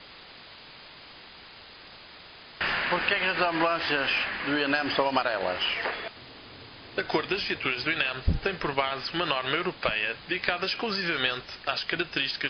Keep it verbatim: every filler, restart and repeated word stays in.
Por que as ambulâncias do I N E M são amarelas? A cor das viaturas do I N E M tem por base uma norma europeia dedicada exclusivamente às características